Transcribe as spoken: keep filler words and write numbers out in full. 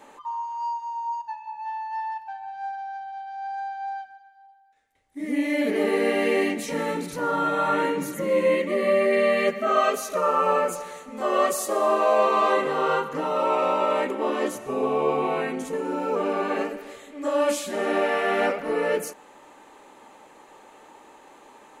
In ancient times, beneath the stars, the Son of God was born to earth. The shepherds